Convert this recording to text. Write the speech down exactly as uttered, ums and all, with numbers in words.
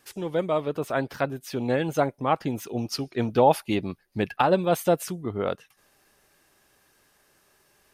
Im November wird es einen traditionellen Sankt Martins-Umzug im Dorf geben, mit allem, was dazugehört.